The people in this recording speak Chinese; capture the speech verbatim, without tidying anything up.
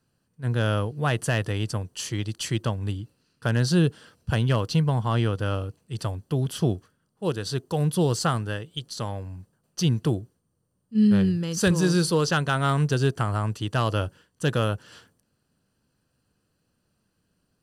那个外在的一种驱驱动力，可能是朋友亲朋好友的一种督促，或者是工作上的一种进度，嗯，没错，甚至是说像刚刚就是唐唐提到的这个